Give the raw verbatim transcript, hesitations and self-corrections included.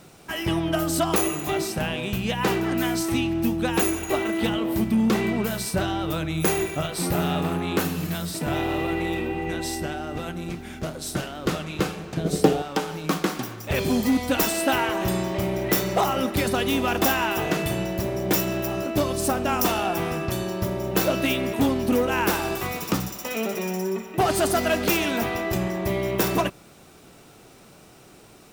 La llum del sol m'està guiant, estic tocat perquè el futur està venint, està venint, està venint, està venint, està venint, està venint. He pogut tastar el que és la llibertat, tot s'andava, el tinc controlat. Pots estar tranquil,